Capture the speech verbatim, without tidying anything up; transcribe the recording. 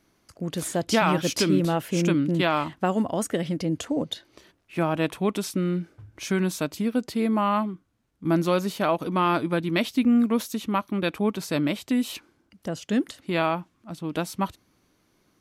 gutes Satire-Thema ja, finden. Stimmt, ja. Warum ausgerechnet den Tod? Ja, der Tod ist ein schönes Satire-Thema. Man soll sich ja auch immer über die Mächtigen lustig machen. Der Tod ist sehr mächtig. Das stimmt. Ja, also das macht